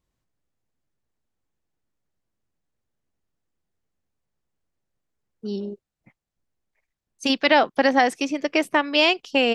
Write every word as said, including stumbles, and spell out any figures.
Y sí, pero, pero ¿sabes qué? Siento que es también